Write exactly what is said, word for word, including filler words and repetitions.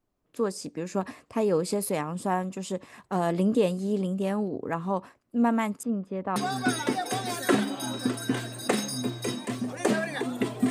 作息，比如说它有一些水杨酸就是呃零点一、零点五，然后慢慢进阶到。